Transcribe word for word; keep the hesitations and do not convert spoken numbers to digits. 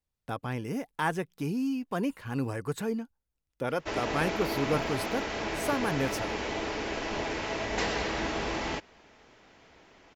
तपाईँले आज केही पनि खानुभएको छैन तर तपाईँको सुगरको स्तर सामान्य छ।